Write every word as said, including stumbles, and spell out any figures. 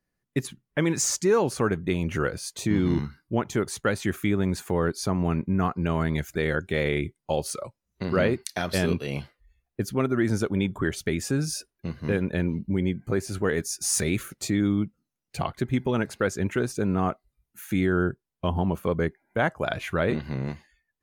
it's, I mean, it's still sort of dangerous to mm-hmm. want to express your feelings for someone not knowing if they are gay also, mm-hmm. right? Absolutely. And it's one of the reasons that we need queer spaces mm-hmm. and, and we need places where it's safe to talk to people and express interest and not fear a homophobic backlash, right? Mm-hmm.